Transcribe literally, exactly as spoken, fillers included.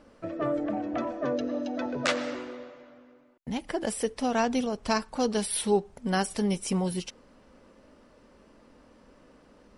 Nekada se to radilo tako da su nastavnici muzičke